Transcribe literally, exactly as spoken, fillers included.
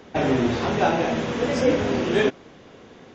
안돼 안돼.